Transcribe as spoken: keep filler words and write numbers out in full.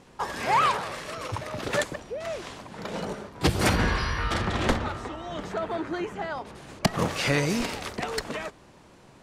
Someone please help. Okay.